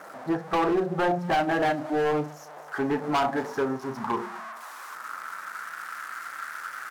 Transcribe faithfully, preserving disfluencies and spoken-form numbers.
It is produced by Standard and Poor's Credit Market Services Group.